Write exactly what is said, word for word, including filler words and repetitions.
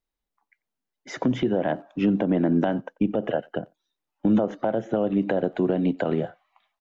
És considerat, juntament amb Dant i Petrarca, un dels pares de la literatura en italià.